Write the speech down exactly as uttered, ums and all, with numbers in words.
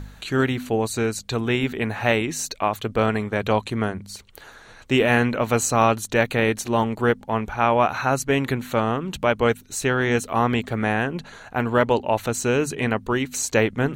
security forces to leave in haste after burning their documents. The end of Assad's decades-long grip on power has been confirmed by both Syria's army command and rebel officers in a brief statement